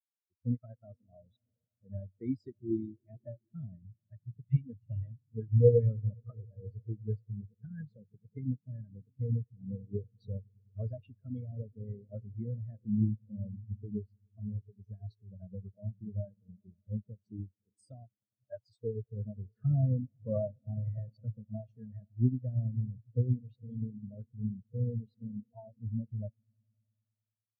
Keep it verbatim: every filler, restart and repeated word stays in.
for twenty-five thousand dollars. And I basically, at that time, I took the payment plan. There's no way I was going to part with that. It was a big risk to me at the time, so I took the payment plan, I made the payments, and I made it work. So I was actually coming out of a, I was a year and a half removed from the biggest financial disaster that I've ever gone through. That was bankruptcy. It sucked. That's a story for another time, but I had spent the last year and a half really down in and fully understanding the marketing and fully understanding all as much as I